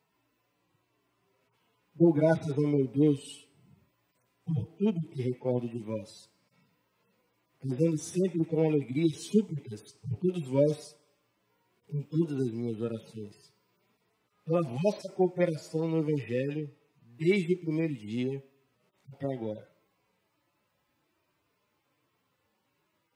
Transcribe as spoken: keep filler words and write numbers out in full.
Dou graças ao meu Deus por tudo que recordo de vós, fazendo sempre com alegria e súplicas por todos vós, em todas as minhas orações, pela vossa cooperação no Evangelho, desde o primeiro dia até agora.